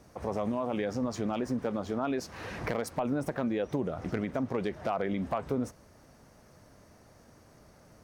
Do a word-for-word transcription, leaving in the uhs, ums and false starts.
a trazar nuevas alianzas nacionales e internacionales que respalden esta candidatura y permitan proyectar el impacto en esta